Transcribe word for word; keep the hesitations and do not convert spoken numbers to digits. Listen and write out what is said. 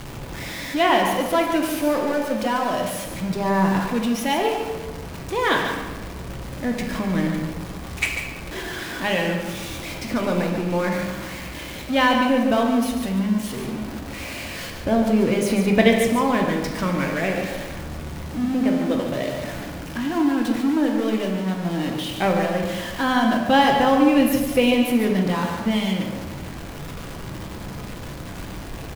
Yes, it's like the Fort Worth of Dallas. Yeah. Would you say? Yeah. Or Tacoma. I don't know. Tacoma might be more. Yeah, because Bellevue's fancy. Bellevue is fancy, but it's smaller than Tacoma, right? I think a little bit. I don't know. Tacoma really doesn't have much. Oh, really? Um, but Bellevue is fancier than da- than